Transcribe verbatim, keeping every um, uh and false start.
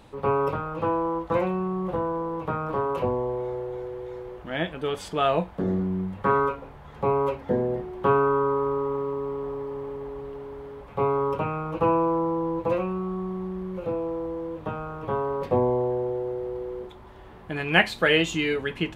Right, I'll do it slow. And the next phrase, you repeat